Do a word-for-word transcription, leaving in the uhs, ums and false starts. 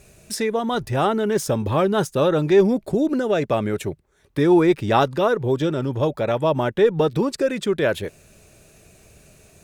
સેવામાં ધ્યાન અને સંભાળના સ્તર અંગે હું ખૂબ નવાઈ પામ્યો છું. તેઓ એક યાદગાર ભોજન અનુભવ કરાવવા માટે બધું જ કરી છૂટ્યા છે.